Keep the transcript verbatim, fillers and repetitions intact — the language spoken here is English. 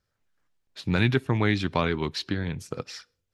There's many different ways your body will experience this.